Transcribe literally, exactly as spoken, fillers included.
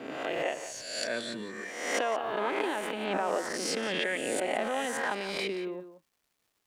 Yes. Absolutely. So the one thing I was thinking about was consumer journeys. Like everyone is coming to